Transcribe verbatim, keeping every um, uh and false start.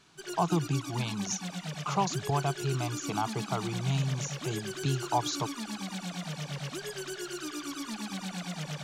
Other big wins. Cross-border payments in Africa remains a big obstacle.